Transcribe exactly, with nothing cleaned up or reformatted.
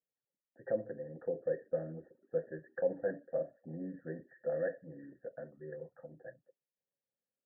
The company incorporates brands such as Content Plus, NewsReach, Direct News, and Real Content.